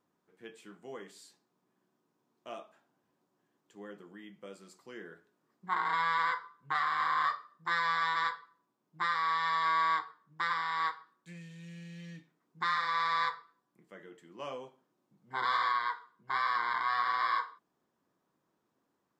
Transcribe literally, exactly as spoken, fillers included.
pitch your voice up to where the reed buzzes clear. If I go too low,